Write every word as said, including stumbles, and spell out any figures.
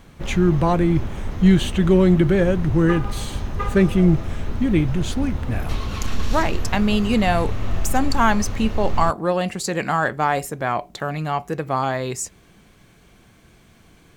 Get your body used to going to bed where it's thinking you need to sleep now. Right. I mean, you know, sometimes people aren't real interested in our advice about turning off the device,